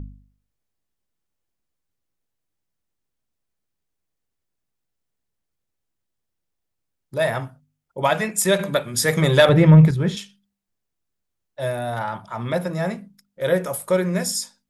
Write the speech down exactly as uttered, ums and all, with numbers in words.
لا يا عم. وبعدين سيبك ب- سيبك من اللعبه دي، مونكيز وش. آه عم- عامه يعني قرايه افكار الناس